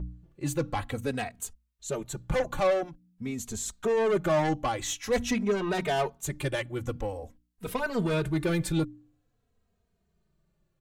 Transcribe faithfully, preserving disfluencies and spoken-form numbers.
is the back of the net. So to poke home means to score a goal by stretching your leg out to connect with the ball. The final word we're going to look